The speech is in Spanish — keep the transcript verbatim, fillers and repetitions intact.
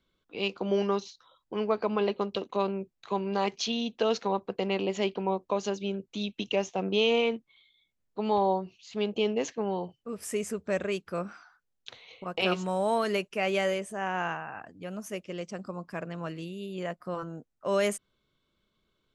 eh, como unos, un guacamole con, to- con, con nachitos, como para tenerles ahí como cosas bien típicas también, como, si me entiendes, como Uf, sí, súper rico. es, Guacamole, que haya de esa, yo no sé, que le echan como carne molida con, o es